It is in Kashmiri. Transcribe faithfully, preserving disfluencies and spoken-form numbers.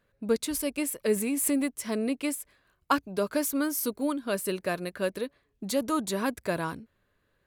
بہٕ چھس أکس عزیز سٕنٛد ژھننہٕ کس اتھ دۄکھس منٛز سکون حٲصل کرنہٕ خٲطرٕ جدوجہد کران۔